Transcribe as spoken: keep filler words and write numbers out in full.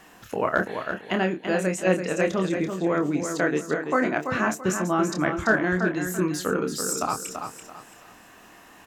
for. And I, as I said, as I told you before we started recording, I've passed this along to my partner who does some sort of soft